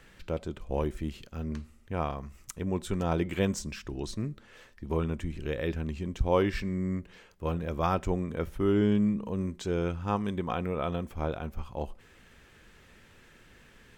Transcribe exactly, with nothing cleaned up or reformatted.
stattet häufig an ja, emotionale Grenzen stoßen. Sie wollen natürlich ihre Eltern nicht enttäuschen, wollen Erwartungen erfüllen und äh, haben in dem einen oder anderen Fall einfach auch